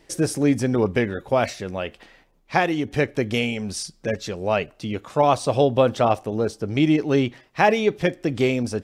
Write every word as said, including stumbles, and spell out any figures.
This leads into a bigger question. Like, how do you pick the games that you like? Do you cross a whole bunch off the list immediately? How do you pick the games that